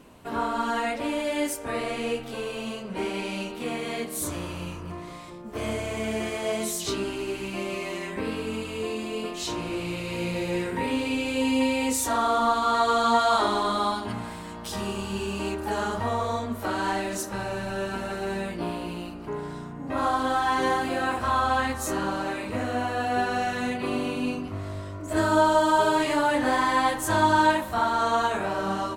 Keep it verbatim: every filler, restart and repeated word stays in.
Heart is breaking, make it sing this cheery, cheery song. Keep the home fires burning while your hearts are yearning, though your lads are far away.